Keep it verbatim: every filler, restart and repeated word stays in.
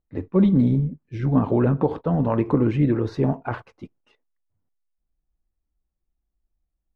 Les polynies jouent un rôle important dans l'écologie de l'océan Arctique.